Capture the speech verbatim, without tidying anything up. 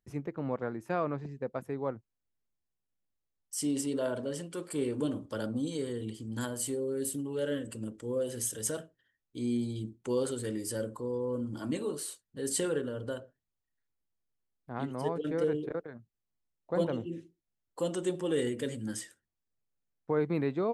se siente como realizado, no sé si te pasa igual. Sí, sí, la verdad siento que, bueno, para mí el gimnasio es un lugar en el que me puedo desestresar y puedo socializar con amigos. Es chévere, la verdad. Ah, ¿Y usted no, cuánto, chévere, chévere. cuánto, Cuéntame. tiemp- cuánto tiempo le dedica al gimnasio? Pues mire, yo